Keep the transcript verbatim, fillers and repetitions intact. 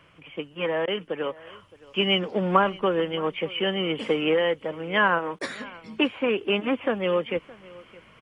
que se quiera de él, pero tienen un marco de negociación y de seriedad determinado. Ese, en esa negociación